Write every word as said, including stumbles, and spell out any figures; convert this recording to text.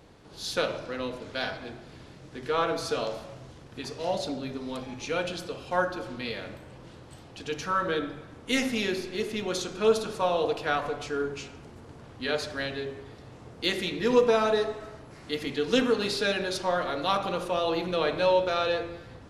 So, right off the bat, that God himself is ultimately the one who judges the heart of man to determine if he, is, if he was supposed to follow the Catholic Church, yes, granted, if he knew about it, if he deliberately said in his heart, I'm not going to follow even though I know about it,